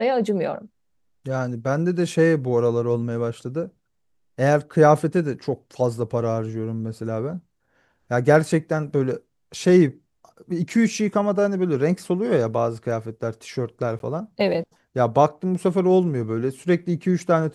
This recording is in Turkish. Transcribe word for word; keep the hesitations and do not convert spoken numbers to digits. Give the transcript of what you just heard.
yapmaya acımıyorum. Yani bende de şey bu aralar olmaya başladı. Eğer kıyafete de çok fazla para harcıyorum mesela ben. Ya gerçekten böyle şey iki üç yıkamada hani böyle renk soluyor ya bazı kıyafetler, tişörtler falan. Evet. Ya baktım bu sefer olmuyor böyle. Sürekli iki üç tane